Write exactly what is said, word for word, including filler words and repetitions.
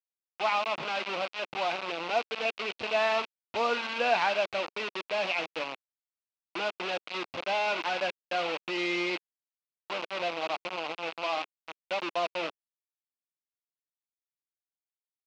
وعرفنا أيها الإخوة أن مبنى الإسلام كله على توحيد الله عز وجل. مبنى الإسلام على التوحيد، والعلماء رحمهم الله استنبطوا